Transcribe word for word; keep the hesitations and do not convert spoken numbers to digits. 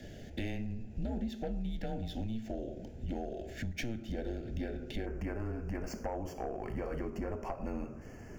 And nowadays one knee down is only for your future the other the other the other the other, the other spouse or your your the other partner.